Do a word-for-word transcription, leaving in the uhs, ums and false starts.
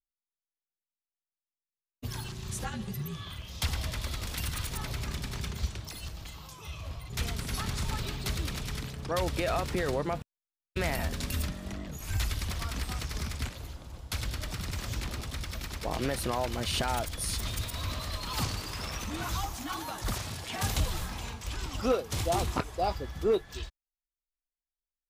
Stand with me. Bro, get up here. Where my man? Wow, I'm missing all of my shots. Good. That's that's a good thing.